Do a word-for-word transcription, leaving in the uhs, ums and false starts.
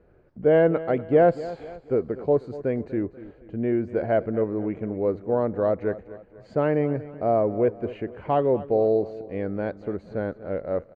Then I guess the, the closest thing to, to news that happened over the weekend was Goran Dragic signing uh, with the Chicago Bulls, and that sort of sent a, a